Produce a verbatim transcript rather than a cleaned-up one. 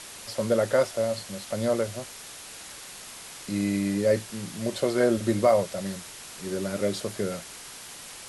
son de la casa, son españoles, ¿no? Y hay muchos del Bilbao también y de la Real Sociedad.